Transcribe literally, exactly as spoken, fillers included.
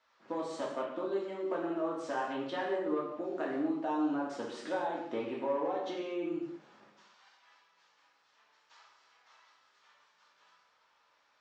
Po sa patuloy niyong panonood sa aking channel, huwag pong kalimutang mag-subscribe. Thank you for watching!